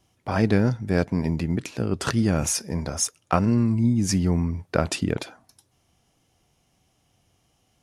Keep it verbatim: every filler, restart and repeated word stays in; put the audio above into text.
Beide werden in die Mittlere Trias in das Anisium datiert.